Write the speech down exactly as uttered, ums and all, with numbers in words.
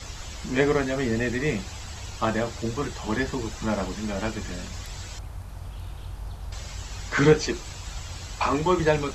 왜 그러냐면 얘네들이 아 내가 공부를 덜 해서 그렇구나 라고 생각을 하거든. 그렇지. 방법이 잘못